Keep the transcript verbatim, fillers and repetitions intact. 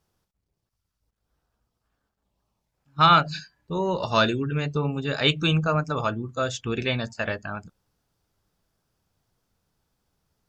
हाँ, तो हॉलीवुड में तो मुझे एक तो इनका मतलब हॉलीवुड का स्टोरी लाइन अच्छा रहता है मतलब।